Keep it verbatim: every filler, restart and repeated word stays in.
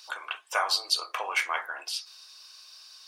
welcomed thousands of Polish migrants.